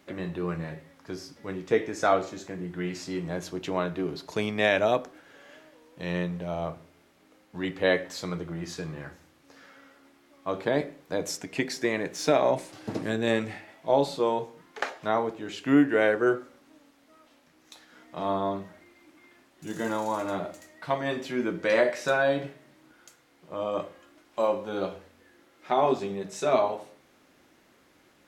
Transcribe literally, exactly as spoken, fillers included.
recommend doing that, because when you take this out, it's just going to be greasy, and that's what you want to do, is clean that up and uh, repack some of the grease in there. Okay, that's the kickstand itself. And then also, now with your screwdriver, um, you're going to want to come in through the back side uh, of the housing itself